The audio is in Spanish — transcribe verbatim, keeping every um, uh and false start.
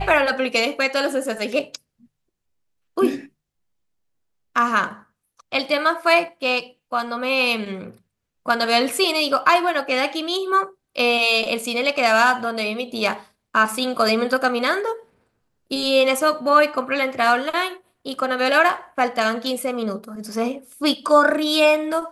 pero lo apliqué después de todos los sucesos. Y que, uy, ajá. El tema fue que cuando me, mm, cuando veo el cine, digo, ay, bueno, queda aquí mismo. Eh, el cine le quedaba donde vive mi tía a cinco o diez minutos caminando. Y en eso voy, compro la entrada online y cuando veo la hora faltaban quince minutos. Entonces fui corriendo